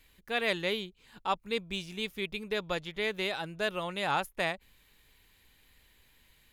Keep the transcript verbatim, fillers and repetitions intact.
घरै लेई अपनी बिजली फिटिंग दे बजटै दे अंदर रौह्‌ने आस्तै